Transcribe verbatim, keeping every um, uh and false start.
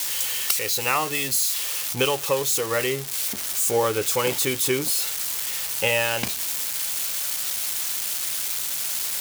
Okay, so now these middle posts are ready for the twenty-two tooth, and